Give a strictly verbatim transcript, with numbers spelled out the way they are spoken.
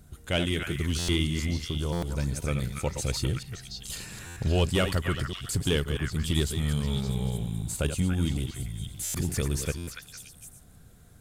коллег и друзей из лучшего делового издания страны Forbes Россия. Вот, я какой-то цепляю какую-то интересную статью или целый статью.